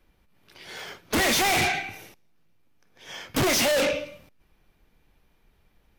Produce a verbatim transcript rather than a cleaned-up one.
Preach it! Preach it!